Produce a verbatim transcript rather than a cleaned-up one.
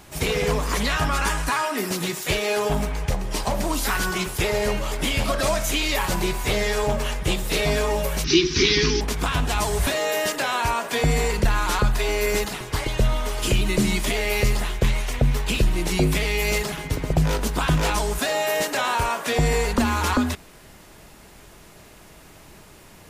Feel, hanyama ran town in the field. Opush and the field. Digo dochi and the field. The field, the field. Panda uvenda, venda, venda. In the field, in the field. Panda uvenda, venda.